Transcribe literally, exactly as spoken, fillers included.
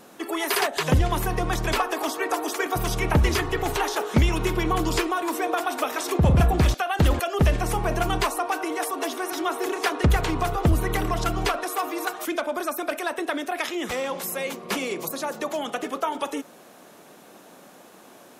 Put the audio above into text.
Conhecer, tenho uma sede, mas trebate com espírito a cuspir, faço escrita, atingem tipo flecha. Miro tipo irmão do Gilmário, Vemba, mas barras que o pobre a conquistar a neuca. Não tenta só pedra na tua sapatilha, sou dez vezes mais irritante que a pipa. Tua música é roxa, não bate, só avisa. Fim da pobreza sempre que ela tenta me entrar carrinha. Eu sei que você já deu conta, tipo tá um patinho.